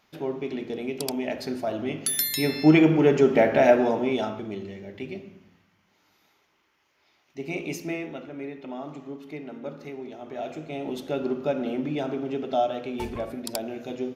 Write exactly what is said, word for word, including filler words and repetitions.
Export पे click करेंगे तो हमें एक्सेल फाइल में ये पूरे का पूरा जो डाटा है वो हमें यहाँ पे मिल जाएगा। ठीक है, देखिए इसमें मतलब मेरे तमाम जो ग्रुप्स के नंबर थे वो यहाँ पे आ चुके हैं, उसका ग्रुप का नेम भी यहाँ पे मुझे बता रहा है कि ये ग्राफिक डिज़ाइनर का जो